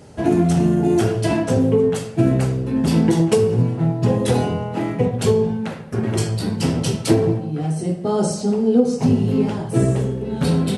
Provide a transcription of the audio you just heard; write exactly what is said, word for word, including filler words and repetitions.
Ya se pasan los días